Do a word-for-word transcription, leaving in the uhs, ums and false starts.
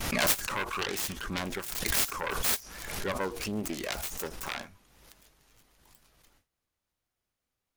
as the corporation commander of X-Corps, Rawalpindi at the time.